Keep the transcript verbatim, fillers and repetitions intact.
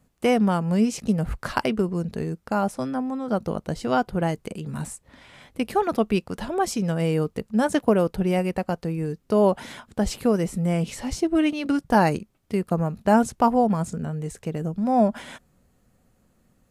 て、まあ無意識の深い部分というか、そんなものだと私は捉えています。で、今日のトピック、魂の栄養って、なぜこれを取り上げたかというと、私今日ですね、久しぶりに舞台というか、まあダンスパフォーマンスなんですけれども、